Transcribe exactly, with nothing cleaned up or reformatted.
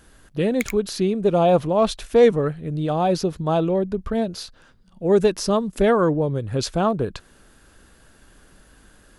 Then it would seem that I have lost favour in the eyes of my lord the prince, or that some fairer woman has found it."